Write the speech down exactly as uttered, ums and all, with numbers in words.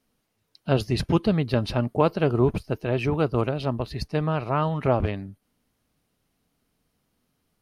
Es disputa mitjançant quatre grups de tres jugadores amb el sistema Round Robin.